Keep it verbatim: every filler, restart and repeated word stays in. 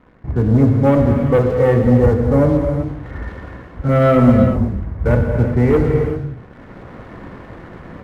the new font is called Aviason. Um, that's the tail.